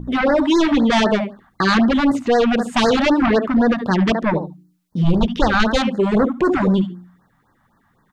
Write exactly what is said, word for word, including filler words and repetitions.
രോഗിയുമില്ലാതെ ambulance driver siren മുഴക്കുന്നത് കണ്ടപ്പോ എനിക്ക് ആകെ വെറുപ്പ് തോന്നി.